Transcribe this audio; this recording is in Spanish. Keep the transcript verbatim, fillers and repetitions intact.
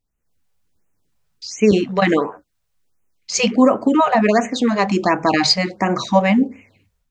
Sí, bueno, sí, Kuro, Kuro, la verdad es que es una gatita para ser tan joven.